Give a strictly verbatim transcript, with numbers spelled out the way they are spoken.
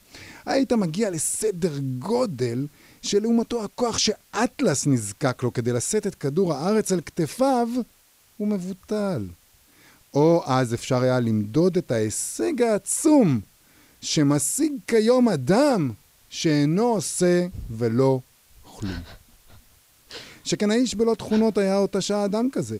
היית מגיע לסדר גודל שלעומתו הכוח שאטלס נזקק לו כדי לשאת את כדור הארץ על כתפיו הוא מבוטל. או אז אפשר היה למדוד את ההישג העצום שמשיג כיום אדם שאינו עושה ולא כלום. שכן האיש בלא תכונות היה אותה שעה אדם כזה,